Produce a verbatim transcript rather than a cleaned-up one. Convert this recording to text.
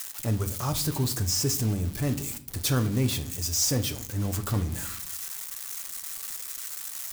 And with obstacles consistently impending, determination is essential in overcoming them.